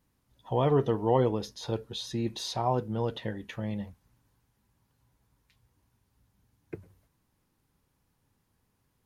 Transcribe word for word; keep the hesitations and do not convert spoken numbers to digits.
However, the Royalists had received solid military training.